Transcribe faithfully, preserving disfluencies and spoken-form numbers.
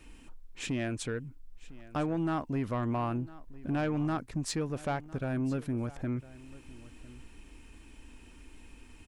She answered, I will not leave Armand, and I will not conceal the fact that I am living with him.